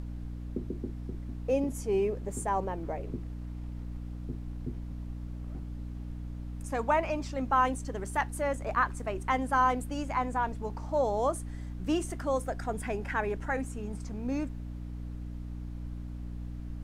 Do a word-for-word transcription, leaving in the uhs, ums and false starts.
into the cell membrane. So when insulin binds to the receptors, it activates enzymes. These enzymes will cause vesicles that contain carrier proteins to move